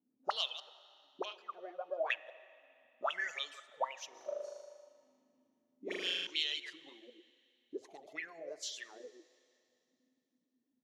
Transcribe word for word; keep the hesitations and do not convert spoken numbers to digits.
Hello, welcome to Remember When. I'm your host, Marshall Wolf. U S B A two is continuing this series